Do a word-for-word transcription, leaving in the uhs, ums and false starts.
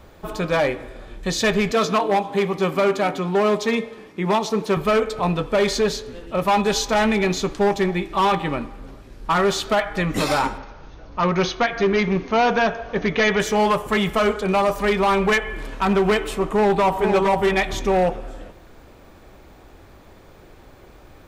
today has said he does not want people to vote out of loyalty. He wants them to vote on the basis of understanding and supporting the argument. I respect him for that. I would respect him even further if he gave us all a free vote, another three-line whip, and the whips were called off in the lobby next door